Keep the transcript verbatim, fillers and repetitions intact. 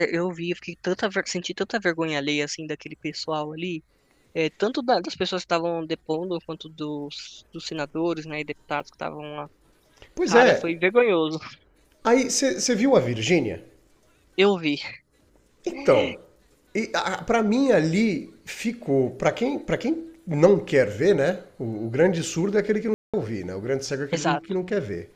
Eu vi, eu fiquei tanta, ver- senti tanta vergonha alheia, assim, daquele pessoal ali. É, tanto da- das pessoas que estavam depondo, quanto dos, dos senadores, né, e deputados que estavam lá. Pois Cara, é. foi vergonhoso. Aí, você viu a Virgínia? Eu vi. Então, e, a, pra mim ali ficou, pra quem, pra quem não quer ver, né? O, o grande surdo é aquele que não quer ouvir, né? O grande cego é aquele Exato. que não quer ver.